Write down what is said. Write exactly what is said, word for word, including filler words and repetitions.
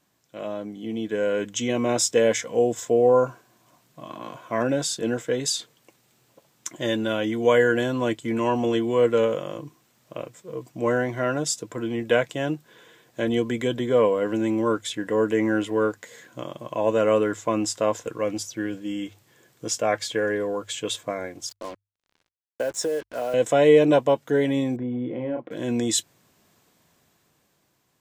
Um, you need a G M S zero four uh, harness interface, and uh, you wire it in like you normally would a, a, a wiring harness to put a new deck in, and you'll be good to go. Everything works. Your door dingers work. Uh, all that other fun stuff that runs through the the stock stereo works just fine. So that's it. Uh, if I end up upgrading the amp and the